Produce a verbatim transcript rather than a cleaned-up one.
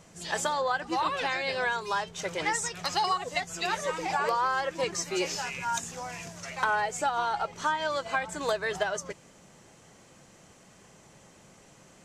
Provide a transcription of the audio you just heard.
I saw a lot of people carrying around live chickens. I saw a lot of pig's feet. A lot of pig's feet. Uh, I saw a pile of hearts and livers. That was pretty